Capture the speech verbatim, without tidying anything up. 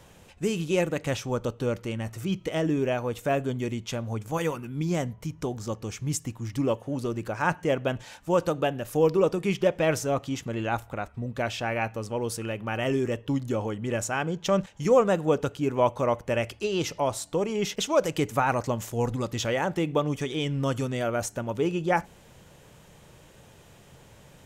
Végig érdekes volt a történet, vitt előre, hogy felgöngyörítsem, hogy vajon milyen titokzatos, misztikus dolog húzódik a háttérben. Voltak benne fordulatok is, de persze, aki ismeri Lovecraft munkásságát, az valószínűleg már előre tudja, hogy mire számítson. Jól meg voltak írva a karakterek és a sztori is, és volt egy-két váratlan fordulat is a játékban, úgyhogy én nagyon élveztem a végigját.